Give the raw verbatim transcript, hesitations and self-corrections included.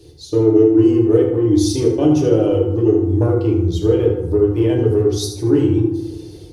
So we'll read right where you see a bunch of little markings right at the end of verse three.